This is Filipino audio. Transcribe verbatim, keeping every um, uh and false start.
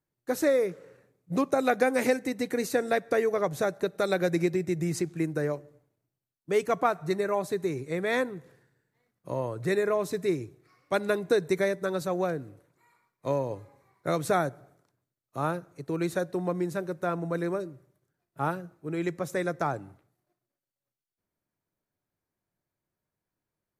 Kasi, do talaga nga healthy ti Christian life tayo kakabsat, kat talaga digito iti discipline tayo. May kapat, generosity. Amen? Oh, generosity. Panangtad, ti kayat ng asawan. Oh, kakabsat. Ha? Ituloy sa itong maminsan kata mumaliman. Ha? Uno ilipas tayo latan.